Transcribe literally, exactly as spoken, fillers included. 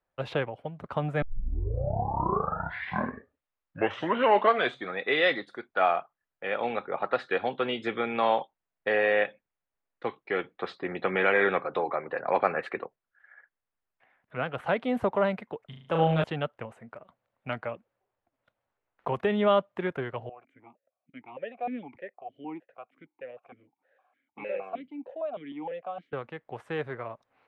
らっしゃれば、本当完全。もうその辺はわかんないですけどね、エーアイ で作った、えー音楽が果たして本当に自分の、えー特許として認められるのかどうかみたいな、わかんないですけど。なんか最近そこら辺結構言ったもん勝ちになってませんか？なんか、後手に回ってるというか法律が。なんかアメリカでも結構法律とか作ってますけど、で最近声の利用に関しては結構政府が